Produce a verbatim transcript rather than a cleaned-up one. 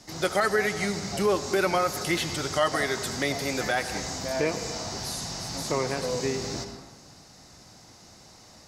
The carburetor, you do a bit of modification to the carburetor to maintain the vacuum. Yeah. So it has to be